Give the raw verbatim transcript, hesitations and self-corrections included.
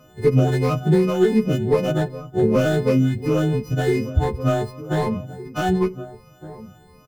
Good morning, afternoon, or evening, whenever or wherever you join today's podcast from. And